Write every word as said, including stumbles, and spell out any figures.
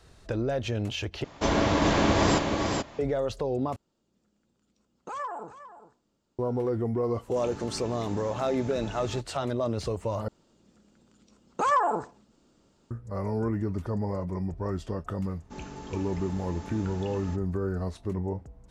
the legend Shaquille. Big Aristotle, my. Assalamu alaikum, brother. Wa alaikum salam, bro. How you been? How's your time in London so far? I don't really get to come a lot, but I'm gonna probably start coming a little bit more. The people have always been very hospitable.